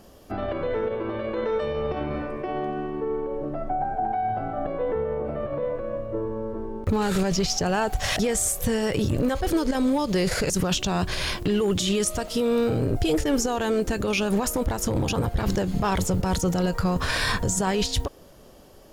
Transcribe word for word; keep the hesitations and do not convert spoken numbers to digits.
Ma dwadzieścia lat. Jest na pewno dla młodych, zwłaszcza ludzi, jest takim pięknym wzorem tego, że własną pracą można naprawdę bardzo, bardzo daleko zajść.